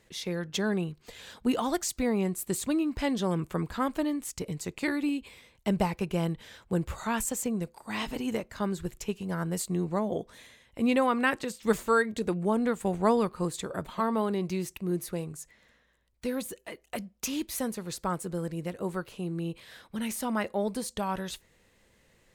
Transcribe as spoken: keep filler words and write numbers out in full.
shared journey. We all experience the swinging pendulum from confidence to insecurity and back again when processing the gravity that comes with taking on this new role. And you know, I'm not just referring to the wonderful roller coaster of hormone-induced mood swings. There's a, a deep sense of responsibility that overcame me when I saw my oldest daughter's